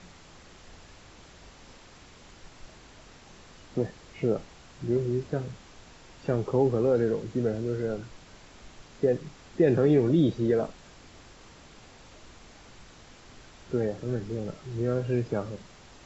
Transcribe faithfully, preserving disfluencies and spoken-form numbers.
对，是的，尤其像像可口可乐这种，基本上就是变变成一种利息了。对，很稳定的。你要是想